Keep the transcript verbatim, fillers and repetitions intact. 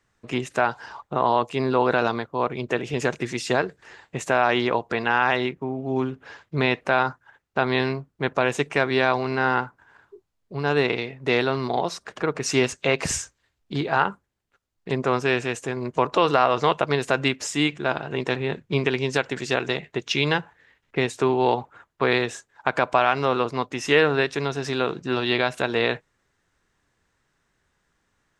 conquista o quién logra la mejor inteligencia artificial. Está ahí OpenAI, Google, Meta. También me parece que había una, una de, de Elon Musk, creo que sí es X I A. Entonces, este, por todos lados, ¿no? También está DeepSeek, la, la inteligen- inteligencia artificial de, de China, que estuvo, pues, acaparando los noticieros. De hecho, no sé si lo, lo llegaste a leer.